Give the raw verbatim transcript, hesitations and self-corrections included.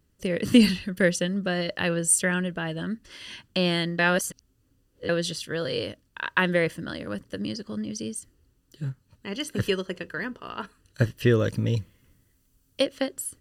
theater person, but I was surrounded by them. And I was, it was just really, I'm very familiar with the musical Newsies. Yeah. I just think I, you look like a grandpa. I feel like me. It fits.